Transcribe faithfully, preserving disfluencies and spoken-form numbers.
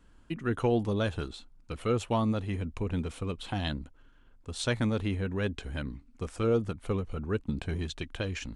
Pete recalled the letters, the first one that he had put into Philip's hand, the second that he had read to him, the third that Philip had written to his dictation.